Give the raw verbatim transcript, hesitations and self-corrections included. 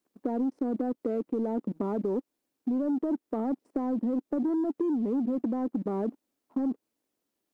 सरकारी सौदा तय केलाक बादो निरंतर पाँच साल धरि पदोन्नति नहीं भेटबाक बाद हम